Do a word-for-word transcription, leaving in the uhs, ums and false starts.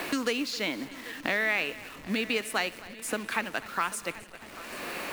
All right. Maybe it's like some kind of acrostic